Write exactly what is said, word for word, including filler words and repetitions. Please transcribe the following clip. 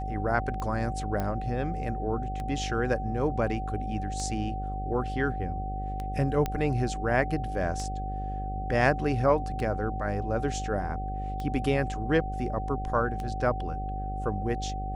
a rapid glance around him in order to be sure that nobody could either see or hear him, and opening his ragged vest, badly held together by a leather strap, he began to rip the upper part of his doublet, from which